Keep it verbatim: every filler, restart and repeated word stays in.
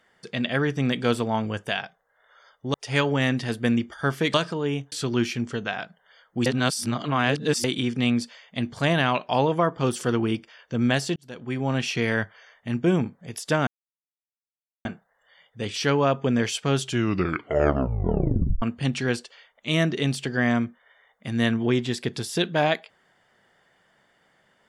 and everything that goes along with that. Tailwind has been the perfect, luckily, solution for that. We sit on evenings and plan out all of our posts for the week, the message that we want to share, and boom, it's done. They show up when they're supposed to. They are on Pinterest and Instagram, and then we just get to sit back